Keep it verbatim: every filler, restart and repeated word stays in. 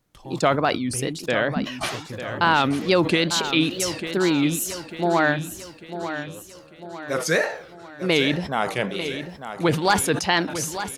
You talk about usage there. About usage there. Um, Jokic, um, eight Jokic, threes, eight, more, more, more. That's it? That's made. It. No, it can't be made. No, it can't with be less attempts. With less